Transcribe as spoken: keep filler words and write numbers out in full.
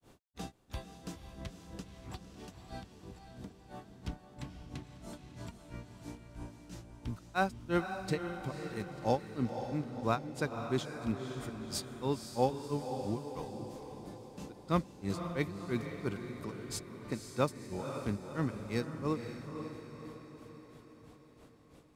Class servants take part in all important glass exhibitions and conferences held all over the world. The company is a regular exhibitor of glass in Dusseldorf in Germany as well as